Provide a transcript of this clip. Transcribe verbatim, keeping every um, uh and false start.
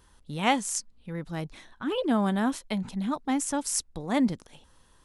"Yes," he replied, "I know enough and can help myself splendidly."